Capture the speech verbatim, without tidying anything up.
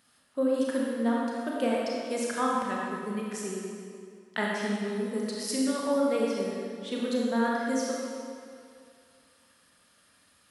for he could not forget his compact with the Nixie, and he knew that sooner or later she would demand his